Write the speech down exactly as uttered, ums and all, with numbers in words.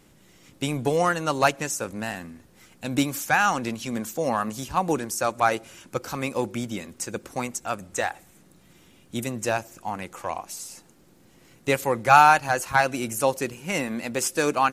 Being born in the likeness of men, and being found in human form, he humbled himself by becoming obedient to the point of death, even death on a cross. Therefore God has highly exalted him and bestowed on